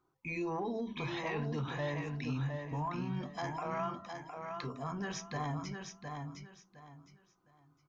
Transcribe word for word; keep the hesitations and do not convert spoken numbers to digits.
You would have to have been born and around to understand.